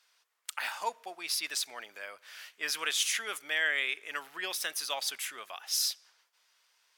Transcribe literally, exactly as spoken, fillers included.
I hope what we see this morning, though, is what is true of Mary in a real sense is also true of us.